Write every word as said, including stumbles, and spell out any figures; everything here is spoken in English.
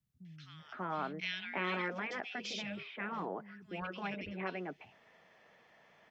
Um, and our lineup for today's show, we're going to be having a